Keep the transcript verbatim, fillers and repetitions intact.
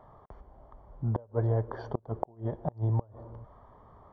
Добряк, что такое аниме?